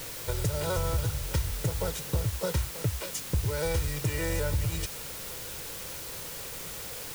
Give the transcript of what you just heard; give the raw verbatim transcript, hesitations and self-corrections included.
Where you dey, I need you.